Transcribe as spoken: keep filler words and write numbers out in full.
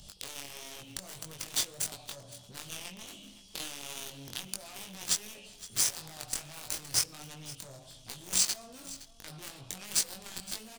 e poi come dicevo ho fatto Miami e, e poi invece siamo atterrati insieme a un amico a Houston, abbiamo preso la macchina